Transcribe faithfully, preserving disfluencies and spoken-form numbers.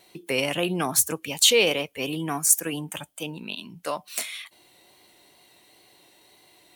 per il nostro piacere, per il nostro intrattenimento.